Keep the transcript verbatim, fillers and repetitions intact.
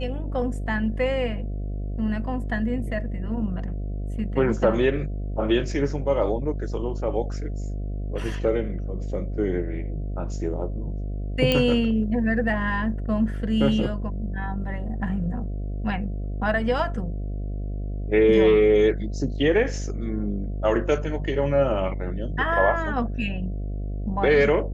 en un constante, una constante incertidumbre. Si te Pues gusta. también, también si eres un vagabundo que solo usa boxers, vas a estar en constante ansiedad, ¿no? Sí, es verdad, con frío, con hambre. Ay, no. Bueno, ahora yo o tú. Yo. Eh, si quieres, mm, ahorita tengo que ir a una reunión de trabajo, Ah, ok. Bueno. pero